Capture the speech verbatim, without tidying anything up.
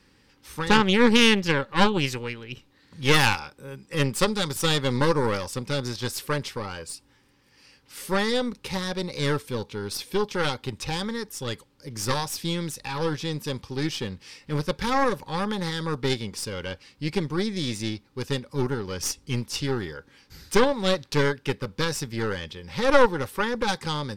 Fran- Tom, your hands are always oily. Yeah, and sometimes it's not even motor oil. Sometimes it's just French fries. Fram cabin air filters filter out contaminants like exhaust fumes, allergens, and pollution. And with the power of Arm and Hammer baking soda, you can breathe easy with an odorless interior. Don't let dirt get the best of your engine. Head over to Fram dot com and